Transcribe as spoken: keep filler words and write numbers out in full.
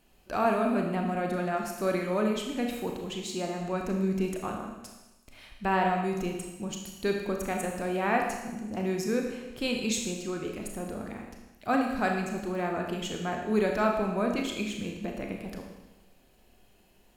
Arról, hogy nem maradjon le a sztoriról, és még egy fotós is jelen volt a műtét alatt. Bár a műtét most több kockázattal járt, mint az előző, Kane ismét jól végezte a dolgát. Alig harminchat órával később már újra talpon volt, és ismét betegeket